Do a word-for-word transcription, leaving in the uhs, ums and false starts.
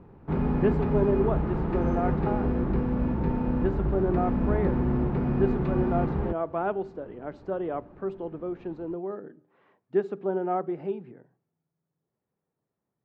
Discipline in what? Discipline in our time. Discipline in our prayer. Discipline in our, in our Bible study, our study, our personal devotions in the Word. Discipline in our behavior.